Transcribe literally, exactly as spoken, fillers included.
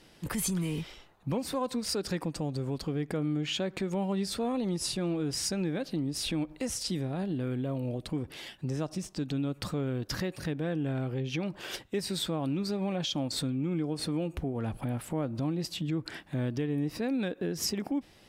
Cousinet. Bonsoir à tous, très content de vous retrouver comme chaque vendredi soir, l'émission Scène ouverte, l'émission estivale, là où on retrouve des artistes de notre très très belle région. Et ce soir, nous avons la chance, nous les recevons pour la première fois dans les studios d'L N F M, c'est le groupe